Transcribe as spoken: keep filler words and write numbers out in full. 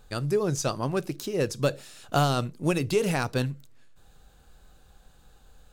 I'm doing something. I'm with the kids. But um, when it did happen,